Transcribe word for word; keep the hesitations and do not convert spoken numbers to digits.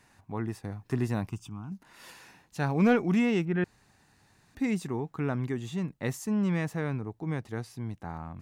멀리서요. 들리진 않겠지만. 자, 오늘 우리의 얘기를 페이지로 글 남겨주신 S님의 사연으로 꾸며드렸습니다.